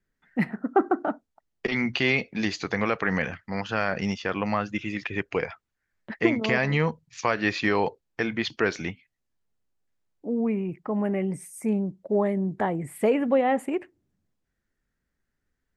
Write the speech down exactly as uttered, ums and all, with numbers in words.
¿En qué? Listo, tengo la primera. Vamos a iniciar lo más difícil que se pueda. ¿En qué No. año falleció Elvis Presley? Uy, como en el cincuenta y seis voy a decir.